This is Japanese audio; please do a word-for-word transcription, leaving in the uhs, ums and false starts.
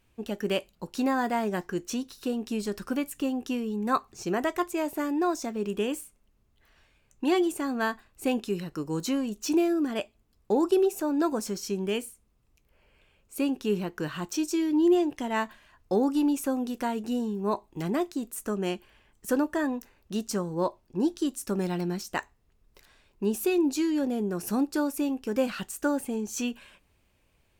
客で沖縄大学地域研究所特別研究員の島田克也さんのおしゃべりです。宮城さんはせんきゅうひゃくごじゅういちねん生まれ、大宜味村のご出身です。せんきゅうひゃくはちじゅうにねんから大宜味村議会議員をななき務め、その間議長をにき務められました。にせんじゅうよねんの村長選挙で初当選し、